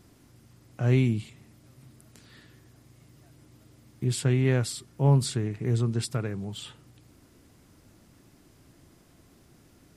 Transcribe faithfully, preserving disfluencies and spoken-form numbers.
ahí, Isaías once es donde estaremos.